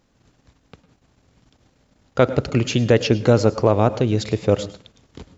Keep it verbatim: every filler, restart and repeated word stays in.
как подключить датчик газа к лавато если first